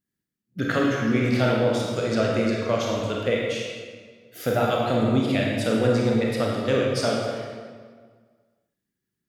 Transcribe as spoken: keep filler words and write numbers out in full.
the coach really kind of wants to put his ideas across onto the pitch for that upcoming weekend. So when's he going to get time to do it? So